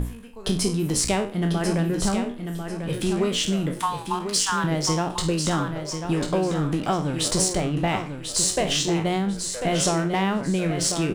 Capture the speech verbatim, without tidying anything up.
continued the scout in a muttered undertone. If you wish me to follow as it ought to be done, you'll order the others to stay back, especially them as are now nearest you.